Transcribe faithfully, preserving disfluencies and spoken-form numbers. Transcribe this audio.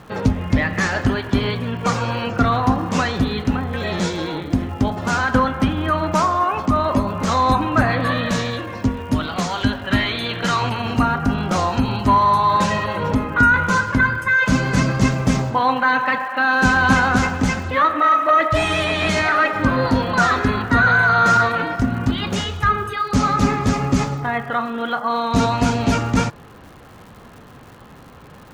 Strong nula ong